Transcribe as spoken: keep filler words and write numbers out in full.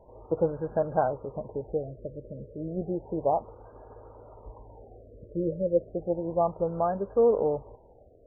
because it's the same character, it's not to appear in several things. So you do see that. Do you have a specific example in mind at all, or?